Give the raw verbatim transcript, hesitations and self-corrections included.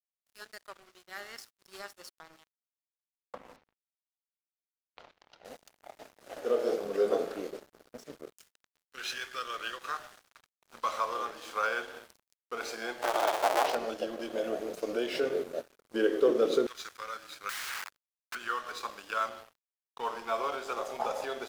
de Comunidades Judías de España. Gracias, Elena. Presidenta de La Rioja, embajadora de Israel, presidente de la National Yehudi Menuhin Foundation, director del Centro Sefarad de Israel, prior de San Millán, coordinadores de la Fundación de